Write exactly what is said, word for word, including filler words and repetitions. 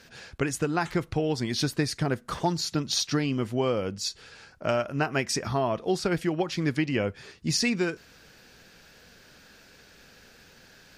but it's the lack of pausing. It's just this kind of constant stream of words, uh, and that makes it hard. Also, if you're watching the video, you see that